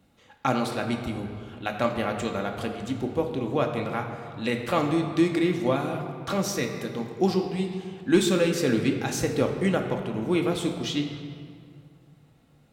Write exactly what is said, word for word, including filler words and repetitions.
Annonce la météo. La température dans l'après-midi pour Port-Novo atteindra les trente-deux degrés, voire trente-sept. Donc aujourd'hui, le soleil s'est levé à sept heures une à Port-Novo et va se coucher